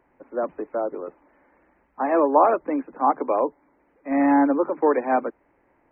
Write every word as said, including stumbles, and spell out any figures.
This is absolutely fabulous. I have a lot of things to talk about, and I'm looking forward to having